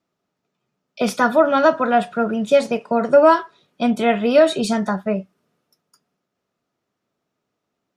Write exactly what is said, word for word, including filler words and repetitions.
Está formada por las provincias de Córdoba, Entre Ríos y Santa Fe.